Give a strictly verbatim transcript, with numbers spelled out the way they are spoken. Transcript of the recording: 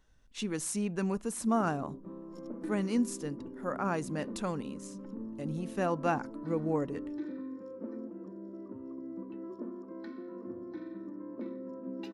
She received them with a smile. For an instant, her eyes met Tony's, and he fell back, rewarded.